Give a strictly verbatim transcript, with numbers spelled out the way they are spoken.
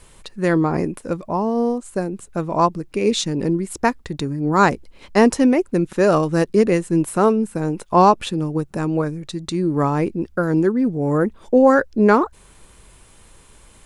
their minds of all sense of obligation and respect to doing right, and to make them feel that it is in some sense optional with them whether to do right and earn the reward or not.